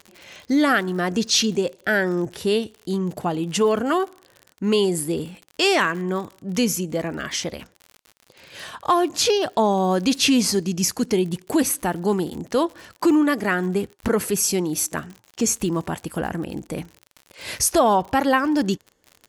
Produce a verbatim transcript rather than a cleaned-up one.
L'anima decide anche in quale giorno, mese e anno desidera nascere. Oggi ho deciso di discutere di questo argomento con una grande professionista che stimo particolarmente. Sto parlando di